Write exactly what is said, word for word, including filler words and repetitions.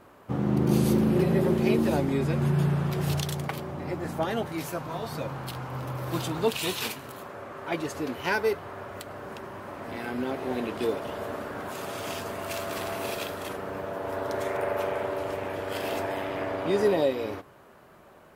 a different paint that I'm using. I hit this vinyl piece up also, which will look different. I just didn't have it, and I'm not going to do it. Using a